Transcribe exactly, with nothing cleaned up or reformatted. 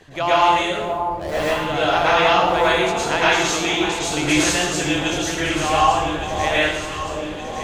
God in and uh, how He operates, how He speaks, to be sensitive to the Spirit of God. And